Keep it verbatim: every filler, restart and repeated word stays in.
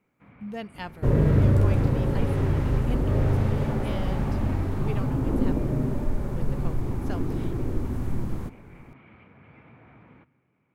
than ever. They're going to be isolated indoors, and we don't know what's happening with the COVID. So